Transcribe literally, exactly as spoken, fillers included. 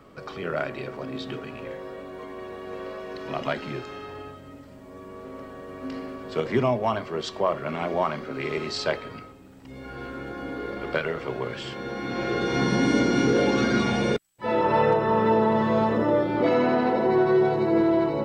a clear idea of what he's doing here. A lot like you. So if you don't want him for a squadron, I want him for the eighty-second. For better or for worse.